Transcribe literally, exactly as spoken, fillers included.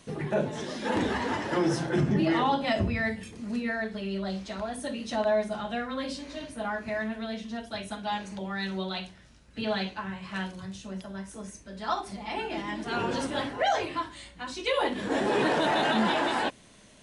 It was really we weird. all get weird, weirdly like jealous of each other's other relationships and our parenthood relationships. Like sometimes Lauren will like be like, I had lunch with Alexis Bledel today, and I'll just be like, really? How, how's she doing?